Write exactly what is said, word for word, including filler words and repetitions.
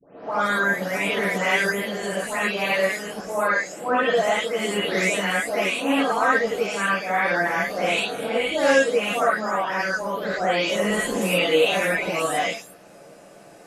farmers and ranchers and agribusinesses have come together to support one of the best industries in our state and the largest economic driver in our state. And it shows the important role agriculture plays in this community every single day.